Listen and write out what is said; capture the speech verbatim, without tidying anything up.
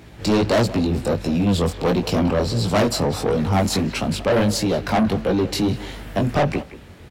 D A does believe that the use of body cameras is vital for enhancing transparency, accountability, and public